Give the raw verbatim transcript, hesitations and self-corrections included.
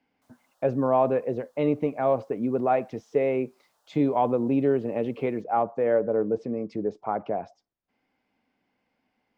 Esmeralda, is there anything else that you would like to say to all the leaders and educators out there that are listening to this podcast?